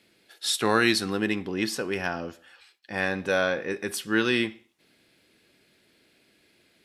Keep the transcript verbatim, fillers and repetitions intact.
stories and limiting beliefs that we have. And uh, it, it's really